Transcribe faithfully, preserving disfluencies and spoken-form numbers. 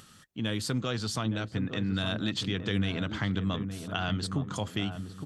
You know, some guys are signed you know, up in, in uh, literally are donating a pound a month. Um, it's called Coffee.